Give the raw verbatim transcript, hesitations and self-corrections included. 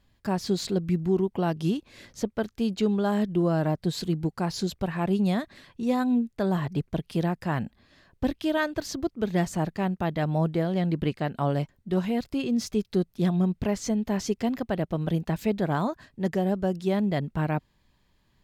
kasus lebih buruk lagi, seperti jumlah dua ratus ribu kasus perharinya yang telah diperkirakan. Perkiraan tersebut berdasarkan pada model yang diberikan oleh Doherty Institute yang mempresentasikan kepada pemerintah federal, negara bagian, dan para